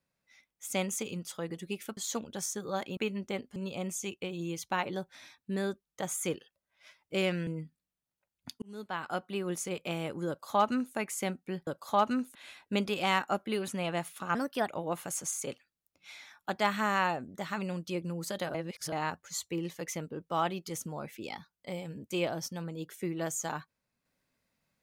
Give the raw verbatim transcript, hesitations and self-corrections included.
sanseindtrykket. Du kan ikke få en person, der sidder i binden den i, ansigt, i spejlet med dig selv. Øhm, umiddelbar oplevelse af ud af kroppen, for eksempel ud af kroppen, men det er oplevelsen af at være fremmedgjort over for sig selv. Og der har, der har vi nogle diagnoser, der er på spil, for eksempel body dysmorphia. Øhm, det er også, når man ikke føler sig